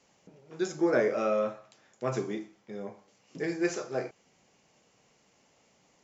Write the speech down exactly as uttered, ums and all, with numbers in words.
just go like uh once a week you know there's there's like